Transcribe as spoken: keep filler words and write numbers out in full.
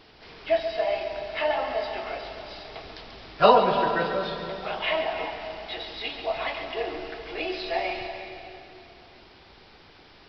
Just say, hello, Mister Christmas. Hello, Mister Christmas. Well, hello. To see what I can do, please say...